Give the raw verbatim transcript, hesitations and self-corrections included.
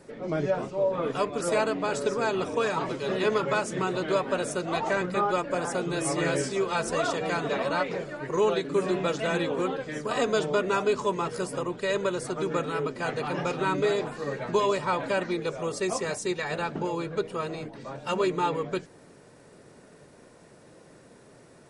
ئەو پرسیارە باشتر وایە لە خۆیان بگەن. ئێمە باسمان لە دواپەرسەندنەکان کرد، دواپەرسەندنە سیاسی و ئاسایشەکان لە عێراق، ڕۆڵی کورد و بەشداری کورد، و ئێمەش بەرنامەی خۆمان خستە ڕوو کە ئێمە لە سەد و بەرنامە کار دەکەن، بەرنامەیەک بۆ ئەوەی هاوکار بین لە پرۆسەی سیاسی لە عێراق بۆ ئەوەی بتوانین ئەوەی ماوە بک